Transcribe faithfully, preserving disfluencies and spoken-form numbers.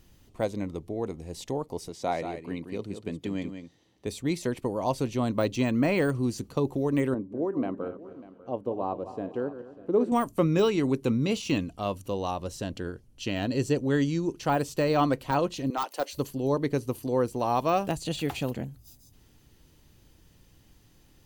president of the board of the Historical Society, Society of Greenfield, who's been doing, doing this research. But we're also joined by Jan Mayer, who's a co-coordinator and board member of the Lava Center. For those who aren't familiar with the mission of the Lava Center, Jan, is it where you try to stay on the couch and not touch the floor because the floor is lava? That's just your children.